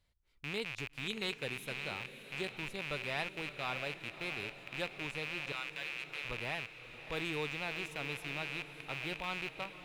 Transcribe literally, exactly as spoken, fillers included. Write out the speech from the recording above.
में जकीन नेईं करी सकदा जे तुसें बगैर कोई कारवाई कीते दे जां कुसै गी जानकारी दित्ते बगैर परियोजना दी समें-सीमा गी अग्गें पान दित्ता।